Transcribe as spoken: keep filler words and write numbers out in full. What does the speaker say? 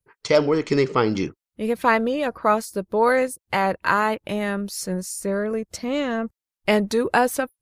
Tam, where can they find you? You can find me across the boards at I Am Sincerely Tam. And do us a